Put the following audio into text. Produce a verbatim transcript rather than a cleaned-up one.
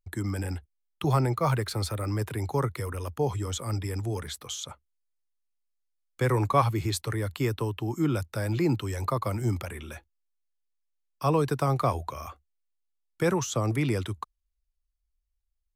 tuhatkahdeksansadan metrin korkeudella Pohjois-Andien vuoristossa. Perun kahvihistoria kietoutuu yllättäen lintujen kakan ympärille. Aloitetaan kaukaa. Perussa on viljelty